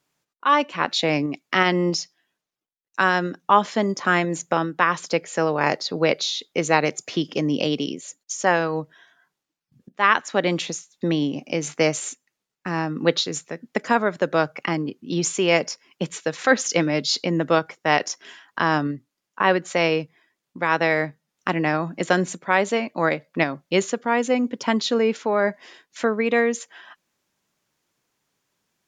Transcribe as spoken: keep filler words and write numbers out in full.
eye-catching and um, oftentimes bombastic silhouette, which is at its peak in the eighties. So that's what interests me, is this, um, which is the, the cover of the book, and you see it, it's the first image in the book that um, I would say rather, I don't know, is unsurprising, or no, is surprising potentially for for readers.